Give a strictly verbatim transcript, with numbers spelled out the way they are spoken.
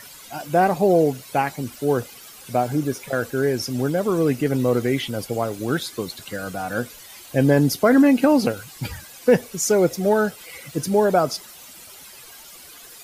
uh, that whole back and forth about who this character is, and we're never really given motivation as to why we're supposed to care about her. And then Spider-Man kills her. So it's more, it's more about